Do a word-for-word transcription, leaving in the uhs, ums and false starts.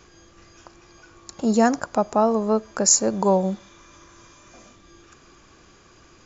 янг попал в кс гоу